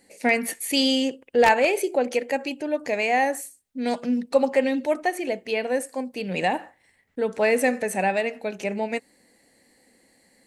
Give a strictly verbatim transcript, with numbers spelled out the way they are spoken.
Friends, si la ves y cualquier capítulo que veas, no, como que no importa si le pierdes continuidad, lo puedes empezar a ver en cualquier momento.